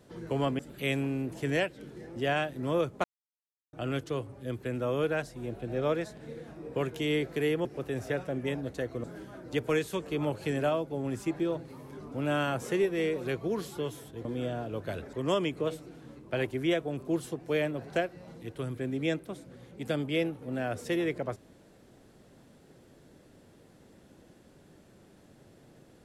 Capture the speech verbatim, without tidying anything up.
Como en general ya nuevos espacios a nuestras emprendedoras y emprendedores, porque creemos potenciar también nuestra economía. Y es por eso que hemos generado como municipio una serie de recursos de economía local, económicos, para que vía concurso puedan optar estos emprendimientos, y también una serie de capacidades.